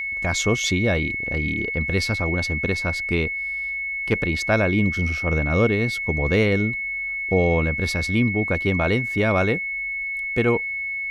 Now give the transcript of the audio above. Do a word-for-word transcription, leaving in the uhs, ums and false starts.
casos sí, hay, hay empresas, algunas empresas que, que preinstala Linux en sus ordenadores, como Dell o la empresa Slimbook aquí en Valencia, ¿vale? Pero